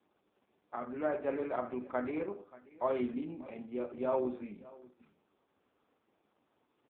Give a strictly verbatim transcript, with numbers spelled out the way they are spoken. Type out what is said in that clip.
Abdullah Jalil Abdul Qadir, Oilin, and Yauzi.